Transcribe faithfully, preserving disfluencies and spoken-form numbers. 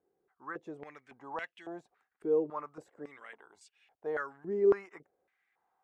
Rich is one of the directors, Phil one of the screenwriters. They are really